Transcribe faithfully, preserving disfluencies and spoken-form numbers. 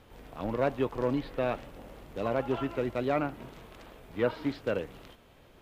A un radiocronista della Radio Svizzera Italiana di assistere